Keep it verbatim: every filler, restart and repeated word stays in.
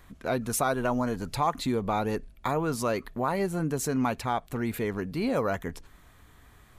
I decided I wanted to talk to you about it, I was like, why isn't this in my top three favorite Dio records?